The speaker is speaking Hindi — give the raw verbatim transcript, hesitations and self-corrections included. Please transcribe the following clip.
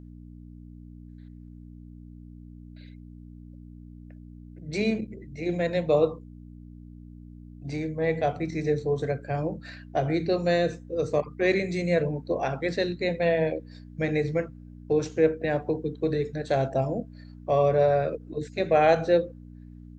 जी, जी मैंने बहुत जी मैं काफी चीजें सोच रखा हूँ। अभी तो मैं सॉफ्टवेयर इंजीनियर हूँ, तो आगे चल के मैं मैनेजमेंट पोस्ट पे अपने आप को खुद को देखना चाहता हूँ। और अ, उसके बाद जब